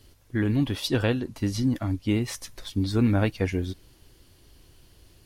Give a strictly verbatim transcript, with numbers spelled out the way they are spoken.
Le nom de Firrel désigne un geest dans une zone marécageuse.